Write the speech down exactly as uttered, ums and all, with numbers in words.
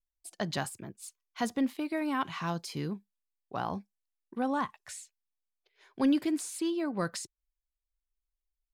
adjustments has been figuring out how to, well, relax. When you can see your workspace